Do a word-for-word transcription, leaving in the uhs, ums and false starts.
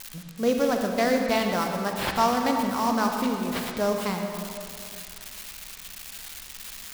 Labor like a very bandog and let scholarment and all Malthusians go hang.